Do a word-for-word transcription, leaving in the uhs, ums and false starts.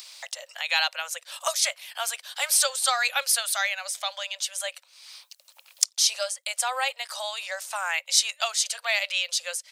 And I got up and I was like, oh shit. And I was like, I'm so sorry. I'm so sorry. And I was fumbling and she was like, she goes, it's all right, Nicole, you're fine. She, oh, she took my I D and she goes,